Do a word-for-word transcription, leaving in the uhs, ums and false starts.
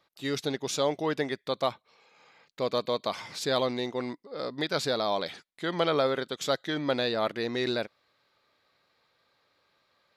just niin kuin se on kuitenkin, tota, tota, tota, siellä on niin kuin, mitä siellä oli? Kymmenellä yrityksellä kymmenen jaardia Miller.